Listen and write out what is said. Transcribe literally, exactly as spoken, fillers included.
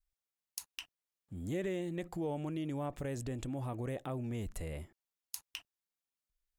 Nyeri nĩkuo munini wa President Muhagũre aumĩte.